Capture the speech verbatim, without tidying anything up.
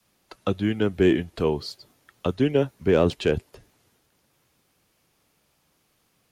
Adüna be ün toast, adüna be alchet.